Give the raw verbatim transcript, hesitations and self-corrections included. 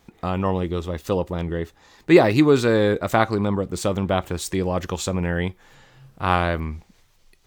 Uh, normally goes by Philip Landgrave. But yeah, he was a, a faculty member at the Southern Baptist Theological Seminary. Um,